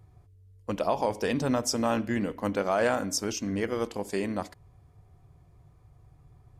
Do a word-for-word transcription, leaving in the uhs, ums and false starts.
Und auch auf der internationalen Bühne konnte Raya inzwischen mehrere Trophäen nach